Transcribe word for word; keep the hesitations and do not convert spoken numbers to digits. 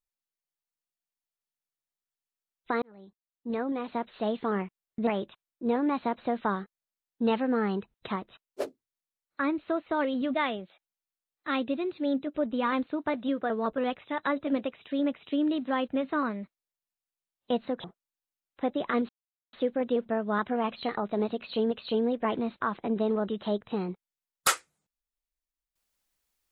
Finally, no mess up so far. Great, no mess up so far. Never mind, cut. I'm so sorry you guys. I didn't mean to put the I'm super duper whopper extra ultimate extreme extremely brightness on. It's okay. Put the I'm super duper whopper extra ultimate extreme extremely brightness off and then we'll do take ten.